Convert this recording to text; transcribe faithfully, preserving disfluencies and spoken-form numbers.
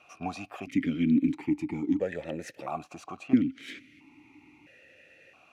Musikkritikerinnen und Kritiker über Johannes Brahms diskutieren.